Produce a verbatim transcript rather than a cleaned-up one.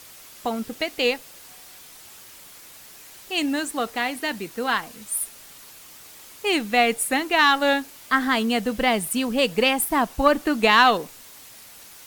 ponto pt e nos locais habituais. Ivete Sangalo, a rainha do Brasil, regressa a Portugal.